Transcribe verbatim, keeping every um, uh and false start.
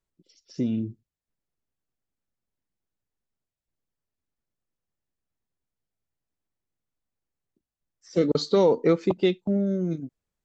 Sim. Você gostou? Eu fiquei com